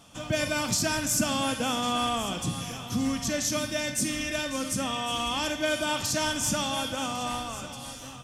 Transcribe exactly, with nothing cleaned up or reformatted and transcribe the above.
ببخشن سادات کوچه شده تیره و تار، ببخشن سادات